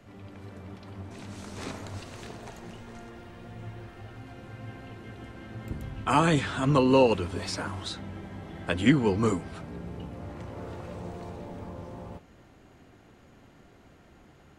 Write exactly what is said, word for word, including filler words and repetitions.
I am the lord of this house, and you will move.